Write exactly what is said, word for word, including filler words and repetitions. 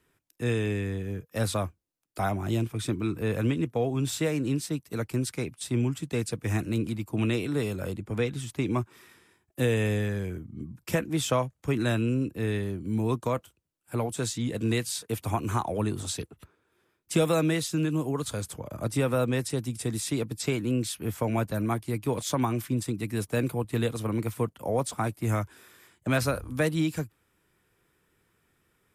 øh, altså dig og mig, Jan, for eksempel, øh, almindelige borgere uden serien indsigt eller kendskab til multidatabehandling i de kommunale eller i de private systemer, øh, kan vi så på en eller anden øh, måde godt have lov til at sige, at Nets efterhånden har overlevet sig selv. De har været med siden nitten otteogtres, tror jeg, og de har været med til at digitalisere betalingsformer i Danmark. De har gjort så mange fine ting. De har givet os dankort, de har lært os, hvordan man kan få et overtræk. De har, jamen altså, hvad de ikke har